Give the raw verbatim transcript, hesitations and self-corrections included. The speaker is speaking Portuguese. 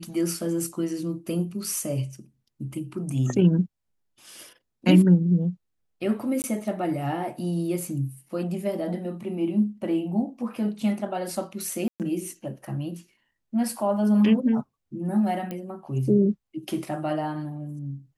que Deus faz as coisas no tempo certo, no tempo dele. Sim, é Enfim, mesmo. eu comecei a trabalhar e, assim, foi de verdade o meu primeiro emprego, porque eu tinha trabalhado só por seis meses, praticamente, na escola da zona Uhum, rural. Não era a mesma coisa sim, do que trabalhar num